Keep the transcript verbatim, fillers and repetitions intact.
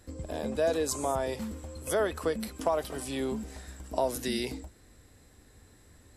And that is my very quick product review of the